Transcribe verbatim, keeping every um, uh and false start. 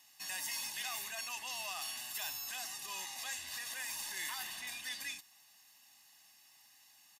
Nayeli Laura Novoa, cantando veinte veinte. Ángel de Brito.